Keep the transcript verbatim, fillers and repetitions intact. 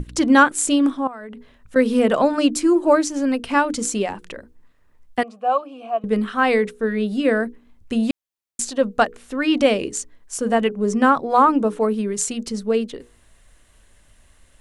did not seem hard, for he had only two horses and a cow to see after. And though he had been hired for a year, the year consisted of but three days, so that it was not long before he received his wages.